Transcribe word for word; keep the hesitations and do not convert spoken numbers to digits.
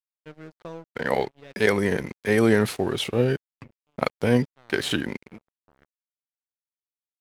whatever it's called. Oh, Alien, Alien Force, right? I think. Okay, she